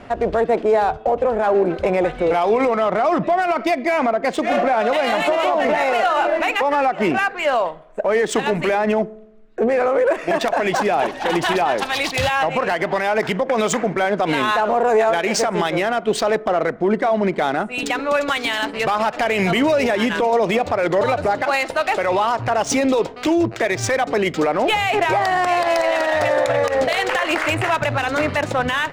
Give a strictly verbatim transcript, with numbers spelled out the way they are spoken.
Happy birthday aquí a otro Raúl en el estudio. Raúl, uno, Raúl, póngalo aquí en cámara, que es su cumpleaños. Venga, póngalo aquí. Venga, póngalo aquí. Rápido. Hoy es su cumpleaños. Míralo, mira. Muchas felicidades, felicidades. Felicidades. No, porque hay que poner al equipo cuando es su cumpleaños también. Claro. Estamos rodeados. Larissa, mañana tú sales para República Dominicana. Sí, ya me voy mañana. Si vas a estar en vivo desde allí todos los días para el Gordo de la Placa. Por supuesto que pero sí. Vas a estar haciendo tu tercera película, ¿no? Yay, Raúl. Súper contenta, listísima, preparando mi personaje.